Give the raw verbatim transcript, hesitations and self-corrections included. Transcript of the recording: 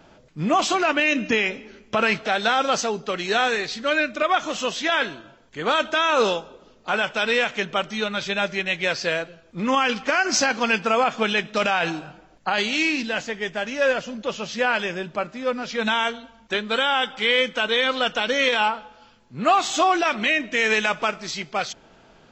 no solamente para instalar las autoridades, sino en el trabajo social, que va atado a las tareas que el Partido Nacional tiene que hacer. No alcanza con el trabajo electoral. Ahí la Secretaría de Asuntos Sociales del Partido Nacional tendrá que tener la tarea no solamente de la participación